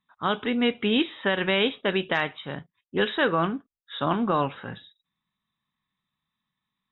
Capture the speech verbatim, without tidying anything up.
El primer pis serveix d'habitatge i el segon són golfes.